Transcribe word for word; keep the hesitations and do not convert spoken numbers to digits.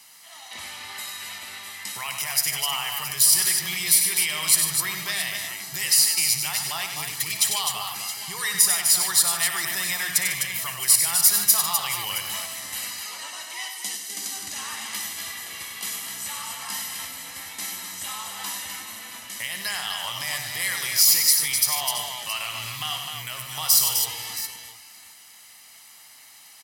Broadcasting live from the Civic Media Studios in Green Bay, this is Nightlight with Pete Schwaba, your inside source on everything entertainment from Wisconsin to Hollywood. And now, a man barely six feet tall, but a mountain of muscle,